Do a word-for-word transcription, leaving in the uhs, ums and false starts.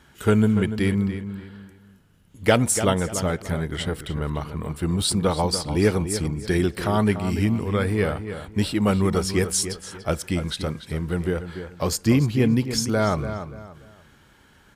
können mit denen ganz lange Zeit keine Geschäfte mehr machen und wir müssen daraus Lehren ziehen. Dale Carnegie hin oder her. Nicht immer nur das Jetzt als Gegenstand nehmen. Wenn wir aus dem hier nichts lernen,